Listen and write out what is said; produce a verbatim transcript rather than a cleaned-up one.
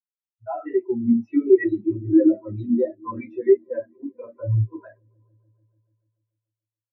Date le convinzioni religiose della famiglia, non ricevette alcun trattamento medico.